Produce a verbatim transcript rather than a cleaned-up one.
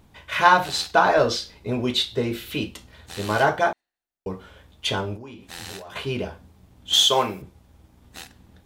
have styles in which they fit. The maraca or changüí, guajira, son.